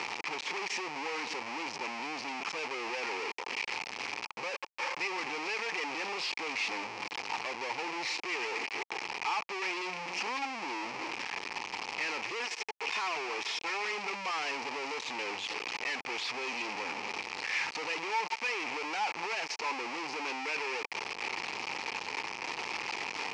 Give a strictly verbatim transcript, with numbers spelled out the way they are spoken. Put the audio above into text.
persuasive words of wisdom using clever rhetoric. But they were delivered in demonstration of the Holy Spirit operating through you, and of His power stirring the minds of the listeners and persuading them, so that your faith would not rest on the wisdom and rhetoric